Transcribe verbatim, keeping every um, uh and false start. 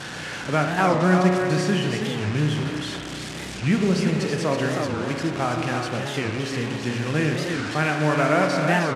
about algorithmic decision-making in newsrooms. You've been listening to It's All Journalism, a weekly podcast about the state of news, state of digital news. Find out more about us and download